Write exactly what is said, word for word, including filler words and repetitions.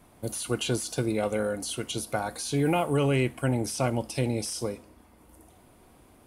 It switches to the other and switches back. So you're not really printing simultaneously.